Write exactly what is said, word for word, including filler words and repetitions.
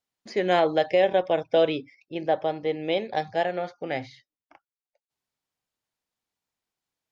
funcional d'aquest repertori independentment encara no es coneix.